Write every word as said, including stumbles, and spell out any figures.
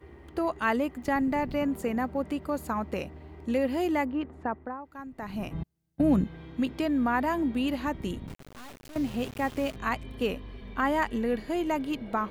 ᱛᱚ ᱟᱞᱮᱠᱡᱟᱱᱰᱟᱨ ᱨᱮᱱ ᱥᱮᱱᱟᱯᱚᱛᱤ ᱠᱚ ᱥᱟᱣᱛᱮ ᱞᱟᱹᱲᱦᱟᱹᱭ ᱞᱟᱹᱜᱤᱫ ᱥᱟᱯᱲᱟᱣ ᱠᱟᱱ ᱛᱟᱦᱮᱸ ᱩᱱ ᱢᱤᱫᱴᱮᱱ ᱢᱟᱨᱟᱝ ᱵᱤᱨ ᱦᱟᱹᱛᱤ ᱟᱡ ᱴᱷᱮᱱ ᱦᱮᱡ ᱠᱟᱛᱮ ᱟᱡ ᱜᱮ ᱟᱭᱟᱜ ᱞᱟᱹᱲᱦᱟᱹᱭ ᱞᱟᱹᱜᱤᱫ ᱵᱟᱦᱚ